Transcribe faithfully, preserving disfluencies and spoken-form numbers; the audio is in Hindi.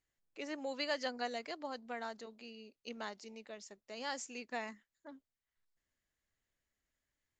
किसी मूवी का जंगल है क्या बहुत बड़ा, जो कि इमेजिन नहीं कर सकते, या असली का है?